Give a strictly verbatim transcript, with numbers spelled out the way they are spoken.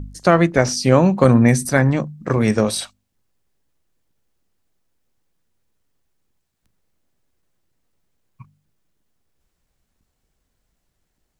tu habitación con un extraño ruidoso.